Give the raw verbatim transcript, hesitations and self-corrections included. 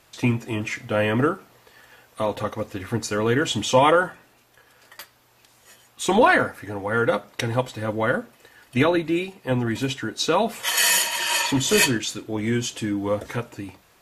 sixteenth inch diameter. I'll talk about the difference there later. Some solder, some wire. If you're going to wire it up, it kind of helps to have wire. The L E D and the resistor itself. Some scissors that we'll use to uh, cut the